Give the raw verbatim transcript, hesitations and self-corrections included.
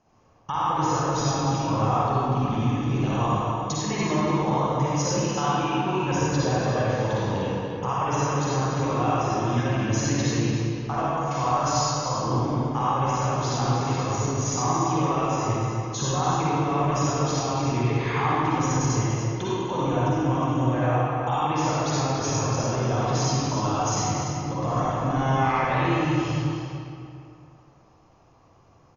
आप इस अनुष्ठान की औलाद को उनकी बीवी के अलावा जितने मर्दों को औरतें हैं सभी आगे कोई नस्ल चला चला के फौत हो गए। आप इस अनुष्ठान की औलाद से दुनिया की नस्लें चली। अरब, फारस और रोम आप इस अनुष्ठान के फजल साम की औलाद से हैं। सूडान के लोग आप इस अनुष्ठान के बेटे हाम की नस्ल से हैं। तुर्क और यादीन मानी वगैरह आप इस अनुष्ठान के साहबजादे काफिस की औलाद से हैं।